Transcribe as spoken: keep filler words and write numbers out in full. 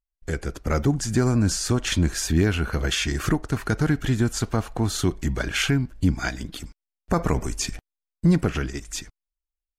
Этот продукт сделан из сочных, свежих овощей и фруктов, который придется по вкусу и большим, и маленьким. Попробуйте, не пожалеете.